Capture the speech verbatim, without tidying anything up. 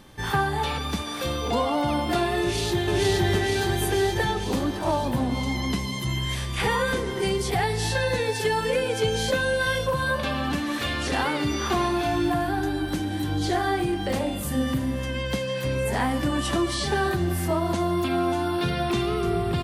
再度重相逢。